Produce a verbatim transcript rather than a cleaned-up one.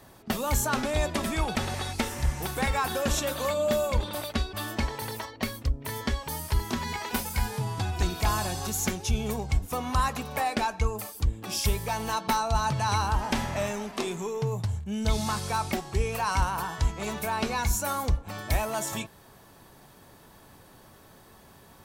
Lançamento, viu? O pegador chegou. Tem cara de santinho, fama de pegador. Chega na balada, é um terror. Não marca bobeira, entra em ação, elas ficam